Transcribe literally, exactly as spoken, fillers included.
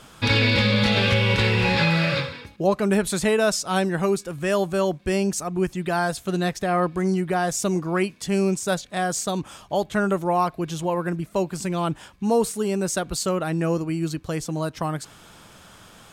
Welcome to Hipsters Hate Us. I'm your host, Availville Binks. I'll be with you guys for the next hour, bringing you guys some great tunes, such as some alternative rock, which is what we're going to be focusing on mostly in this episode. I know that we usually play some electronics.